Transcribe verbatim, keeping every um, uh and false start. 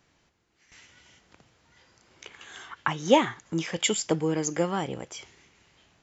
а я не хочу с тобой разговаривать